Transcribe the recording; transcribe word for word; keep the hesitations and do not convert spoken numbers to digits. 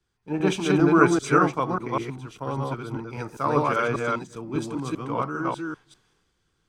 In addition to numerous journal publications, her poems have been anthologized in The Wisdom of Daughters,